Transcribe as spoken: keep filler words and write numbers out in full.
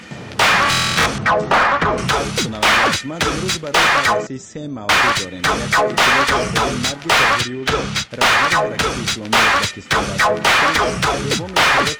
من امروز برای بررسی موضوع داریم. یک مرد ظاهری و رهبر حرکت اسلامی پاکستان دوم حالت